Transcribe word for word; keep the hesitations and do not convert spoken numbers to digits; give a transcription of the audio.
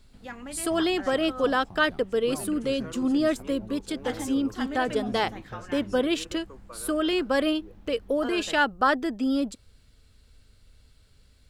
सोलें ब'रें कोला घट्ट बरेसू दे जूनियर्स दे बिच्च तकसीम कीता जंदा ऐ ते बरिश्ठ सोलें ब'रें ते ओह्‌दे शा बद्ध दियें